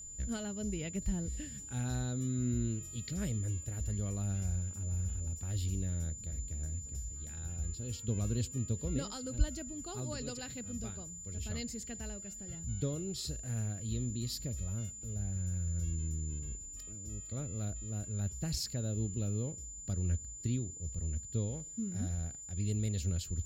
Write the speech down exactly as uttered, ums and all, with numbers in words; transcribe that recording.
Hola, bon dia, què tal? Um, I clar, hem entrat allò a la, a la, a la pàgina que, que, que hi ha, és dobladores punt com. No, el doblatge punt com o el doblaje punt com, ah, pues depenent si és català o castellà. Doncs uh, hi hem vist que, clar, la, clar la, la, la tasca de doblador per una actriu o per un actor, mm-hmm. eh, evidentment és una sortida